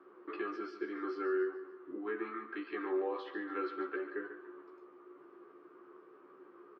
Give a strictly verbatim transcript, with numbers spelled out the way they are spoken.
Kansas City, Missouri. Whiting became a Wall Street investment banker.